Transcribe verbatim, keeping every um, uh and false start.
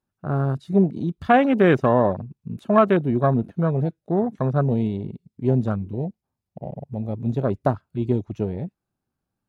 아, 지금 이 파행에 대해서 청와대도 유감을 표명을 했고 경산노위 위원장도 어, 뭔가 문제가 있다 의결 구조에